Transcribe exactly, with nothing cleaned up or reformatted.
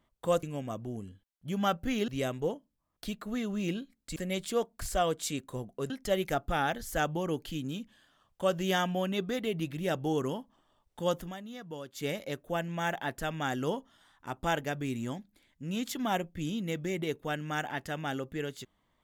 koth ting'o mabul. Jumapil dhiambo, kik wi wil ne chok sa ochiko tarik apar sa aboro okinyi, kodh yamo ne bede digri aboro, koth manie boche e kwan mar atamalo apar gabiriyo, ng'ich mar pi ne bede e kwan mar atamalo piero ochiko.